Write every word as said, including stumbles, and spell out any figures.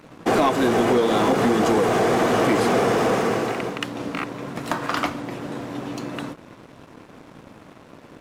Confident it will, and I hope you enjoy it. Peace.